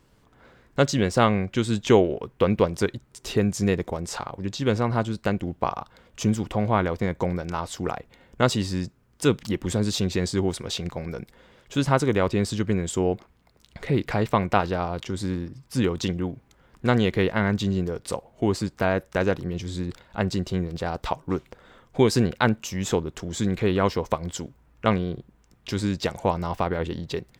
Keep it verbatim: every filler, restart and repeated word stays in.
那基本上就是就我短短这一天之内的观察，我觉得基本上他就是单独把群组通话聊天的功能拉出来。那其实这也不算是新鲜事或什么新功能，就是他这个聊天室就变成说可以开放大家就是自由进入，那你也可以安安静静的走，或者是待在待在里面就是安静听人家讨论，或者是你按举手的图示，你可以要求房主让你就是讲话，然后发表一些意见，